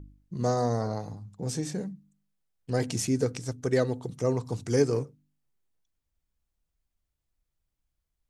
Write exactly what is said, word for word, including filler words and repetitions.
más, ¿cómo se dice? Más exquisitos, quizás podríamos comprar unos completos.